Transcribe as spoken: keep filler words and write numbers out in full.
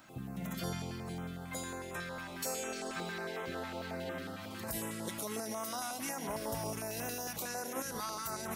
E con le mani amore per le mani